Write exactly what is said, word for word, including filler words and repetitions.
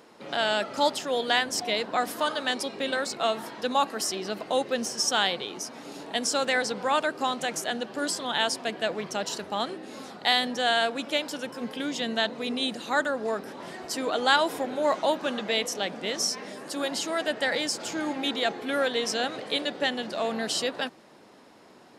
Uh, cultural landscape are fundamental pillars of democracies, of open societies. And so there's a broader context and the personal aspect that we touched upon. And uh, we came to the conclusion that we need harder work to allow for more open debates like this, to ensure that there is true media pluralism, independent ownership. And